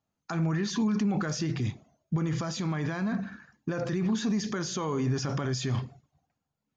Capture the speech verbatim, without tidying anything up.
Al morir su último cacique, Bonifacio Maidana, la tribu se dispersó y desapareció.